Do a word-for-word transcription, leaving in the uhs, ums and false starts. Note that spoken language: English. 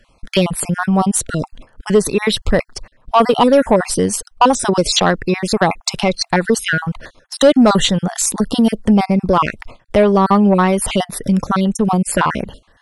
dancing on one spoon, with his ears pricked, while the other horses, also with sharp ears erect to catch every sound, stood motionless, looking at the men in black, their long, wise heads inclined to one side.